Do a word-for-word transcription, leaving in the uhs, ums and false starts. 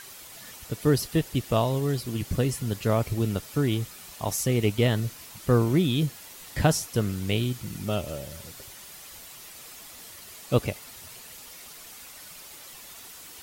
The first fifty followers will be placed in the draw to win the free, I'll say it again, free custom-made mug. Okay.